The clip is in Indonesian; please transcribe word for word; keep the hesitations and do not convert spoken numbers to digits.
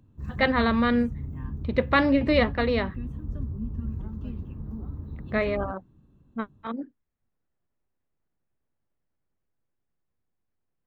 kan halaman di depan gitu ya kali ya. Kayak